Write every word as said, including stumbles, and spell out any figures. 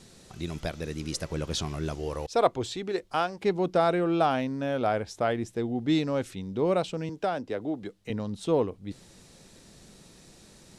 di non perdere di vista quello che sono il lavoro. Sarà possibile anche votare online. L'hairstylist è Gubino e fin d'ora sono in tanti a Gubbio e non solo.